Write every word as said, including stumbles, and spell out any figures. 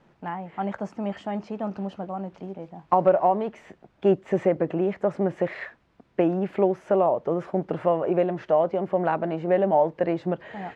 Nein, habe ich das für mich schon entschieden und da muss man gar nicht reinreden. Aber amix gibt es eben gleich, dass man sich beeinflussen lässt. Es kommt darauf an, in welchem Stadium des Lebens ist, in welchem Alter ist man. Ja.